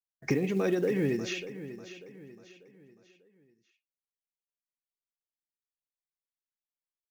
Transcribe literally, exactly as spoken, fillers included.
Grande maioria das vezes.